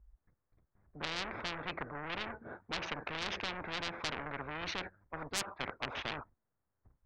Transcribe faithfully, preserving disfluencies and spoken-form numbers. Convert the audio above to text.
Bern fan rike boeren moasten kleurskend wurde foar ûnderwizer of dokter of sa.